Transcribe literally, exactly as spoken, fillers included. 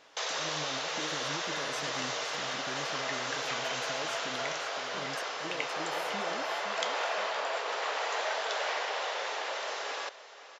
auch nochmal nachlesen. Also Jupiter ist ja die, die römische Variante von, von Zeus, genau. Und alle, alle vier